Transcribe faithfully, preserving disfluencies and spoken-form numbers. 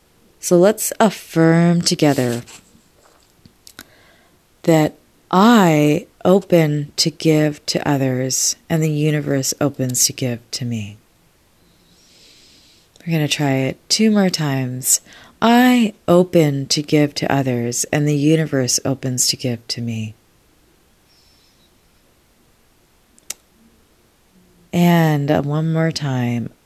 So let's affirm together that I open to give to others and the universe opens to give to me. We're going to try it two more times. I open to give to others and the universe opens to give to me. And one more time.